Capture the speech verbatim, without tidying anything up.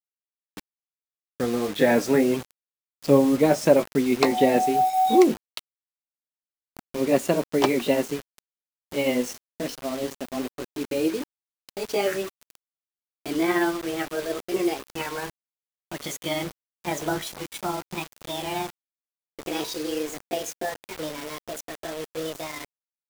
for little Jazleen. So we got set up for you here, Jazzy. Ooh. What we got set up for you here, Jazzy, is first of all is the wonderful Key Baby. Hey, Jazzy. And now we have our little internet camera, which is good. It has motion control connected to the internet. You can actually use a Facebook. I mean, not Facebook, but we can use a